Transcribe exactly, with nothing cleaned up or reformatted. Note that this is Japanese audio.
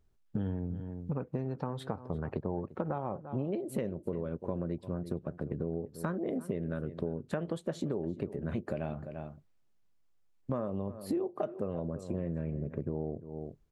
うん。だから全然楽しかったんだけど、ただ、にねん生の頃は横浜で一番強かったけど、さんねん生になると、ちゃんとした指導を受けてないから、まあ、あの、強かったのは間違いないんだけど、